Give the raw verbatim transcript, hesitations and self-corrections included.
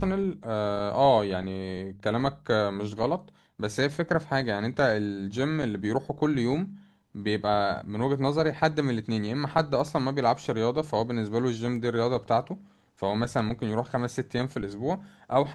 بيرسونال اه آه، يعني كلامك آه، مش غلط. بس هي الفكرة في حاجة، يعني انت الجيم اللي بيروحوا كل يوم بيبقى من وجهة نظري حد من الاتنين. يا اما حد اصلا ما بيلعبش رياضة، فهو بالنسبة له الجيم دي الرياضة بتاعته، فهو مثلا ممكن يروح خمس ست ايام في الاسبوع. او